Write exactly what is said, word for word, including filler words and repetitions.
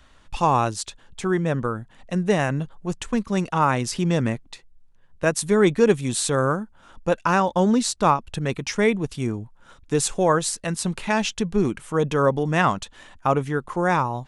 paused to remember, and then, with twinkling eyes, he mimicked, "That's very good of you, sir, but I'll only stop to make a trade with you, this horse and some cash to boot for a durable mount out of your corral."